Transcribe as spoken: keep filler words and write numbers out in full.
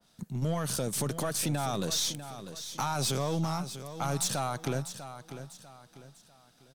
Morgen voor de kwartfinales. A S Roma uitschakelen.